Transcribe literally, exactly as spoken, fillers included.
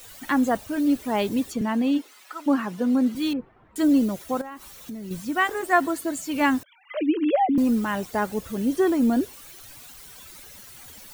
आनजादफोरनिफ्राय मिथिनानै गोमोहाबदोंमोन दि जोंनि नखरा नैजिबा रोजा बोसोर सिगां माल्टा गथ'नि जोलैमोन।